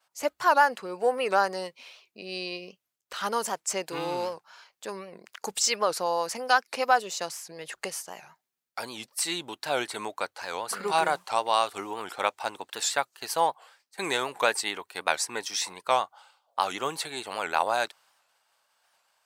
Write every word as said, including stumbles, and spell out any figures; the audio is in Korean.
새파란 돌봄이라는 이 단어 음. 자체도 좀 곱씹어서 생각해 봐 주셨으면 좋겠어요. 아니 잊지 못할 제목 같아요. 그러게요. 세파라타와 돌봄을 결합한 것부터 시작해서 책 내용까지 이렇게 말씀해 주시니까 아 이런 책이 정말 나와야